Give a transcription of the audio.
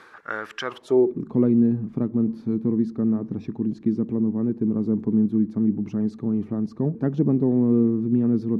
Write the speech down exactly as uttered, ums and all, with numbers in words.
W czerwcu kolejny fragment torowiska na trasie kuryckiej zaplanowany, tym razem pomiędzy ulicami Bobrzańską a Inflancką. Także będą wymieniane zwroty